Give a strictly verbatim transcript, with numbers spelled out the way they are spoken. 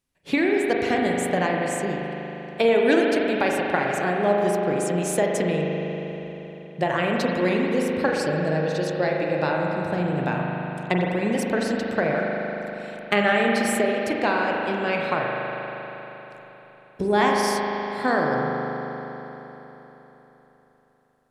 Here is the penance that I received. And it really took me by surprise. And I love this priest. And he said to me that I am to bring this person that I was just griping about and complaining about. I'm to bring this person to prayer. And I am to say to God in my heart, bless her